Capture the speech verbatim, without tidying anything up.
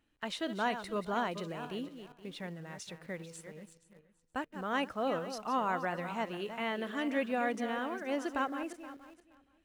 "I should like to oblige a lady," returned the master courteously, "but my clothes are rather heavy, and a hundred yards an hour is about my speed."